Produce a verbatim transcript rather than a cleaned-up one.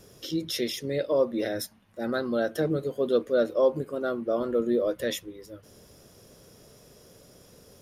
کی چشمه آبی هست و من مرتب نوک خود را پر از آب می کنم و آن را روی آتش می ریزم.